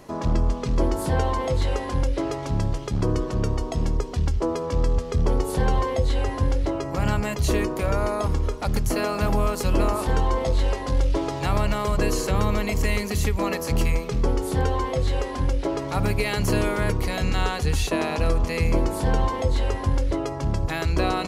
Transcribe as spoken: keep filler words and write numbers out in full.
When I met you, girl, I could tell there was a lot. Now I know there's so many things that you wanted to keep. I began to recognize a shadow deep, and I